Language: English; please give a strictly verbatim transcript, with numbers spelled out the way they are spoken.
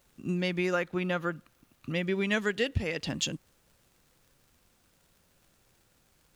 maybe like we never, maybe we never did pay attention.